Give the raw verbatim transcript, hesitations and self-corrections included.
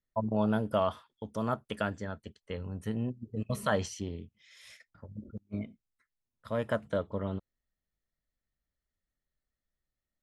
あもうなんか、大人って感じになってきて、もう全然ごさいし、本当に可愛かった頃の